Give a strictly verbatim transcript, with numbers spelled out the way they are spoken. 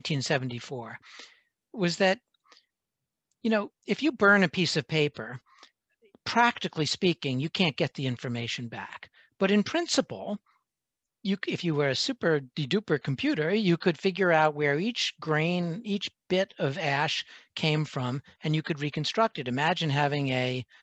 nineteen seventy-four was that, you know, if you burn a piece of paper, practically speaking, you can't get the information back. But in principle, you, if you were a super de-duper computer, you could figure out where each grain, each bit of ash came from, and you could reconstruct it. Imagine having a